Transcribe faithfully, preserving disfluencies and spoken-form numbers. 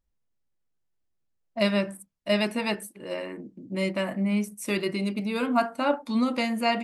Evet, evet, evet. Ee, neyden, ne söylediğini biliyorum. Hatta buna benzer